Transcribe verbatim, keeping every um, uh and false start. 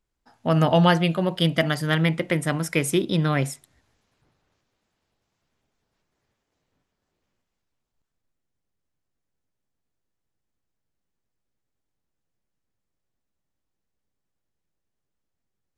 O no, o más bien como que internacionalmente pensamos que sí y no es.